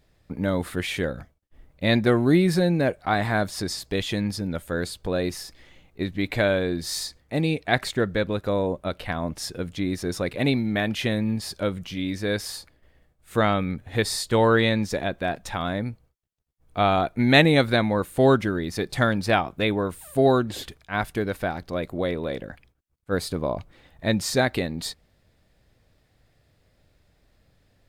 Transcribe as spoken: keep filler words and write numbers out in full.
know for sure. And the reason that I have suspicions in the first place is because any extra biblical accounts of Jesus, like any mentions of Jesus from historians at that time, uh, many of them were forgeries, it turns out. They were forged after the fact, like way later, first of all. And second,